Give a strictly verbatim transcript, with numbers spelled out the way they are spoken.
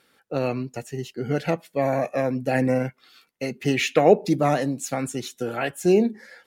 ähm, tatsächlich gehört habe, war ähm, deine L P Staub, die war in zwanzig dreizehn.